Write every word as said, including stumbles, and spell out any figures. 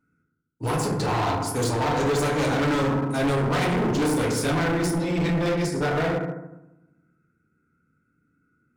Lots of dogs. There's a lot. There's like a, I don't know. I know. Ryan, you were just like semi recently in Vegas. Is that right?